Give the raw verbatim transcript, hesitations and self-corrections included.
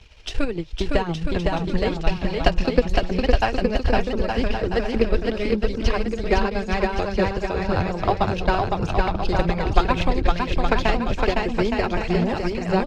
Natürlich, die Damen, die Damen, vielleicht, dazu gibt es dazu mit eine witzige Rückblick über die Tagesjahre rein, das war auch am Start, am Start, jede Menge Überraschung, Überraschung, wahrscheinlich, wahrscheinlich sehen wir aber keine, wie gesagt,